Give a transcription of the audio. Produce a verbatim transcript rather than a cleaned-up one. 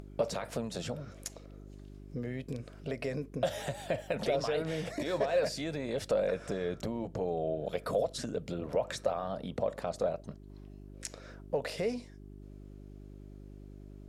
Og tak for invitationen. Myten, legenden. det, er mig, det er jo mig, der siger det, efter at øh, du på rekordtid er blevet rockstar i podcastverdenen. Okay.